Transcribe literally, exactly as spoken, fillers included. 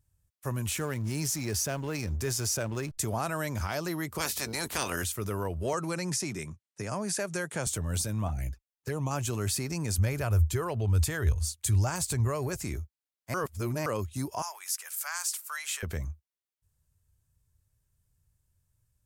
From ensuring easy assembly and disassembly to honoring highly requested new colors for their award-winning seating, they always have their customers in mind. Their modular seating is made out of durable materials to last and grow with you. And with Lunaro, you always get fast, free shipping.